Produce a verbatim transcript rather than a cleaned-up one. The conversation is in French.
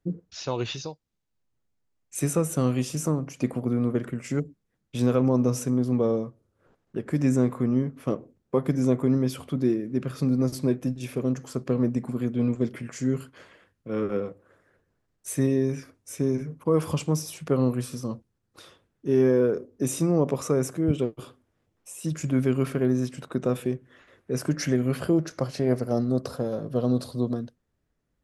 C'est enrichissant. C'est ça, c'est enrichissant. Tu découvres de nouvelles cultures. Généralement, dans ces maisons, bah, il n'y a que des inconnus. Enfin, pas que des inconnus, mais surtout des, des personnes de nationalités différentes. Du coup, ça te permet de découvrir de nouvelles cultures. Euh, c'est, c'est, ouais, franchement, c'est super enrichissant. Et, euh, et sinon, à part ça, est-ce que, genre, si tu devais refaire les études que tu as fait, est-ce que tu les referais ou tu partirais vers un autre, euh, vers un autre domaine?